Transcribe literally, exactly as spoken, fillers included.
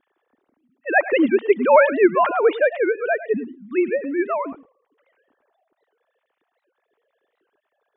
And I couldn't just ignore him, Ron. I wish I could, but I didn't. Leave it, move on.